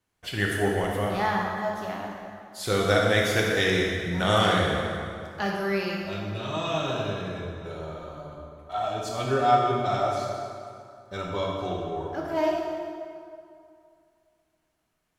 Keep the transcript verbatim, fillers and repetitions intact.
You're four point five. Yeah, fuck yeah. So that makes it a nine. Agree. A nine. Uh, uh, it's under Apple Pass and above Cold War. Okay.